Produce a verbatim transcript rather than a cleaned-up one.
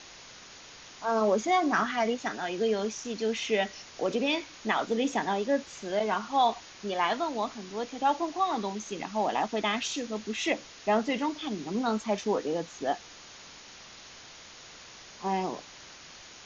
嗯，我现在脑海里想到一个游戏，就是我这边脑子里想到一个词，然后你来问我很多条条框框的东西，然后我来回答是和不是，然后最终看你能不能猜出我这个词。哎，